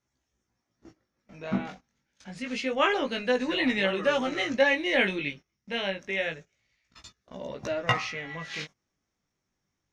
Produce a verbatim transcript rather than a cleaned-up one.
دا اسی په شی واړو کنده دی ولې نه دی اړو دا نه دا نه اړولې دا تیار او دا راشه مخکې